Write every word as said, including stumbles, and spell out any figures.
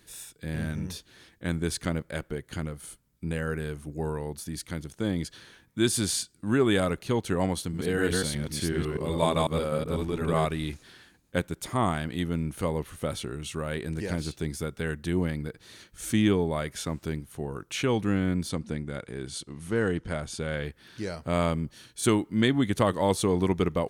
and mm-hmm. and this kind of epic kind of narrative worlds, these kinds of things. This is really out of kilter, almost embarrassing to a lot of the, the literati at the time, even fellow professors, right? And the yes. kinds of things that they're doing that feel like something for children, something that is very passé. Yeah. Um, so maybe we could talk also a little bit about